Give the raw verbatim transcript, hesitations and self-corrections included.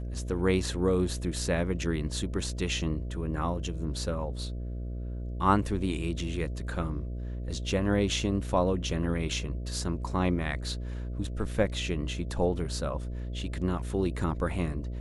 as the race rose through savagery and superstition to a knowledge of themselves, on through the ages yet to come, as generation followed generation to some climax whose perfection, she told herself, she could not fully comprehend,